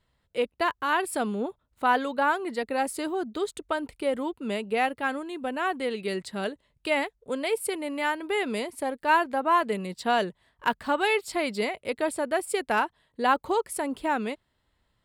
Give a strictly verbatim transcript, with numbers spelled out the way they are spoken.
एकटा आर समूह, फालुगांग जकरा सेहो दुष्ट पन्थ के रूपमे गैर कानूनी बना देल गेल छल, केँ उन्नैस सए निन्यानबे मे सरकार दबा देने छल आ खबरि छै जे एकर सदस्यता लाखोक संख्यामे।